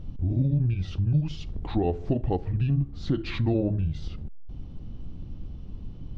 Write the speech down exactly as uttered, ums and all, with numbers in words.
Rumis mus cra fopath lin set schnormis.